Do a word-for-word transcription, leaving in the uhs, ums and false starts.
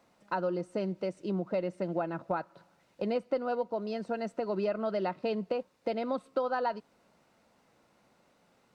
adolescentes y mujeres en Guanajuato. En este nuevo comienzo, en este gobierno de la gente, tenemos toda la